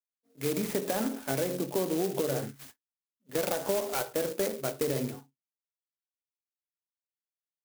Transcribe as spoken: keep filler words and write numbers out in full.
Gerizetan jarraituko dugu goran, gerrako aterpe bateraino.